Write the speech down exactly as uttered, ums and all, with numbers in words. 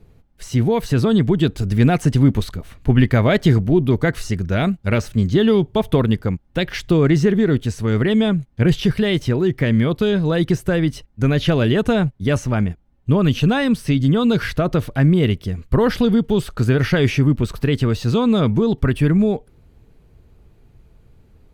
Всего в сезоне будет двенадцать выпусков. Публиковать их буду, как всегда, раз в неделю по вторникам. Так что резервируйте свое время, расчехляйте лайкометы, лайки ставить. До начала лета я с вами. Ну а начинаем с Соединенных Штатов Америки. Прошлый выпуск, завершающий выпуск третьего сезона, был про тюрьму